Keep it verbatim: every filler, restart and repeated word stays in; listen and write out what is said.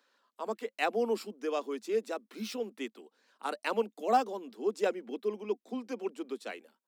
আমাকে এমন ওষুধ দেওয়া হয়েছে যা ভীষণ তেতো আর এমন কড়া গন্ধ যে আমি বোতলগুলো খুলতে পর্যন্ত চাই না।